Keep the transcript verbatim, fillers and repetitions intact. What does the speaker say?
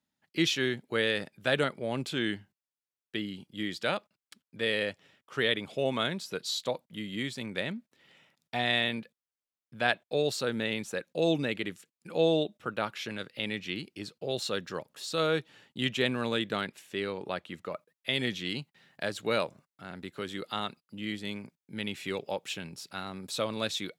issue where they don't want to be used up. They're creating hormones that stop you using them. And that also means that all negative, all production of energy is also dropped. So you generally don't feel like you've got energy as well um, because you aren't using many fuel options. Um, so unless you